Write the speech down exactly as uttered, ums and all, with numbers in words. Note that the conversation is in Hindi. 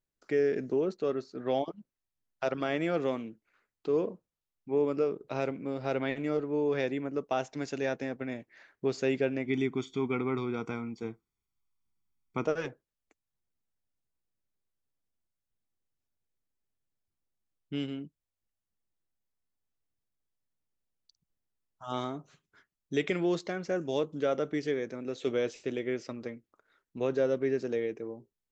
के दोस्त और उस रॉन, हरमाइनी और रॉन। तो वो मतलब हर हरमाइनी और वो हैरी मतलब पास्ट में चले जाते हैं अपने, वो सही करने के लिए, कुछ तो गड़बड़ हो जाता है उनसे, पता है। हम्म हम्म। हाँ, लेकिन वो उस टाइम शायद बहुत ज्यादा पीछे गए थे, मतलब सुबह से लेकर समथिंग बहुत ज्यादा पीछे चले गए थे वो।